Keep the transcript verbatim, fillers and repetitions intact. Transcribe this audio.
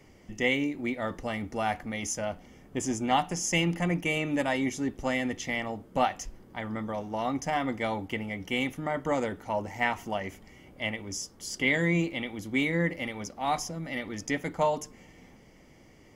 Today we are playing Black Mesa. This is not the same kind of game that I usually play on the channel, but I remember a long time ago getting a game from my brother called Half-Life, and it was scary, and it was weird, and it was awesome, and it was difficult.